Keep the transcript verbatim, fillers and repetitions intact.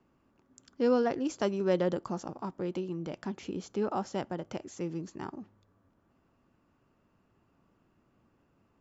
They will likely study whether the cost of operating in that country is still offset by the tax savings now.